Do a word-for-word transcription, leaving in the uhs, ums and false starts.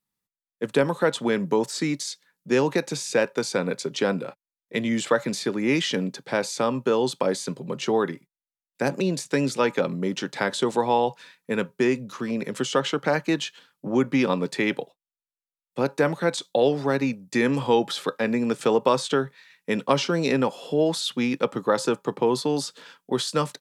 If Democrats win both seats, they'll get to set the Senate's agenda and use reconciliation to pass some bills by simple majority. That means things like a major tax overhaul and a big green infrastructure package would be on the table. But Democrats already dim hopes for ending the filibuster and ushering in a whole suite of progressive proposals were snuffed